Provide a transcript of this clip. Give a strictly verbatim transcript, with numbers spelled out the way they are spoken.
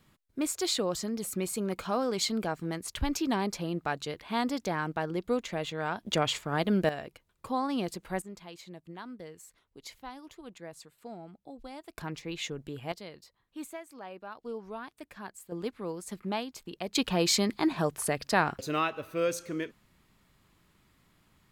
Mister Shorten dismissing the coalition government's twenty nineteen budget handed down by Liberal Treasurer Josh Frydenberg, calling it a presentation of numbers which fail to address reform or where the country should be headed. He says Labor will right the cuts the Liberals have made to the education and health sector. Tonight, the first commitment